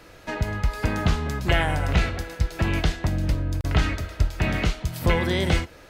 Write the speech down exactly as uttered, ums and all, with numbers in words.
Now, folded it